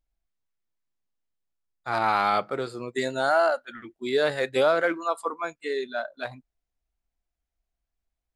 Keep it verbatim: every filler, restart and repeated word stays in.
Ah, pero eso no tiene nada, te lo cuidas. eh, Debe haber alguna forma en que la, la gente...